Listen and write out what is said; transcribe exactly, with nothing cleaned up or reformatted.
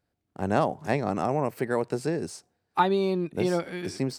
I know. Hang on. I want to figure out what this is. I mean, this, you know, it seems